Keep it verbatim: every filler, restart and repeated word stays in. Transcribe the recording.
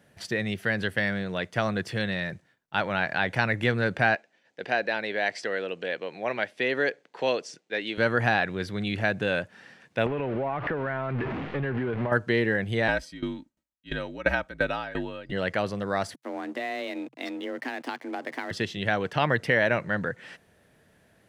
to any friends or family, like tell them to tune in. I when I, I kind of give them the Pat the Pat Downey backstory a little bit. But one of my favorite quotes that you've ever had was when you had the that little walk around interview with Mark Bader, and he asked you, you know, what happened at Iowa. And you're like, I was on the roster for one day, and and you were kind of talking about the conversation you had with Tom or Terry. I don't remember.